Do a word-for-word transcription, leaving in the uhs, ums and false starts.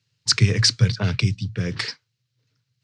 expert a nějaký týpek